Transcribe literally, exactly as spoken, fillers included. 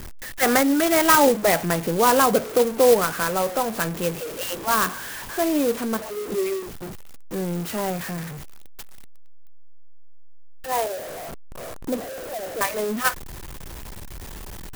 แต่มันไม่ได้เล่าแบบหมายถึงว่าเล่าแบบตรงๆอะค่ะเราต้องสังเกตเห็นเองว่าเฮ้ยทำไมอืมใช่ค่ะใช่มันอย่างหนึ่งถ้า